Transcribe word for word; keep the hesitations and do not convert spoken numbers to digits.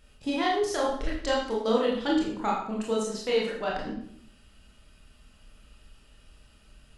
He had himself picked up the loaded hunting crop, which was his favorite weapon.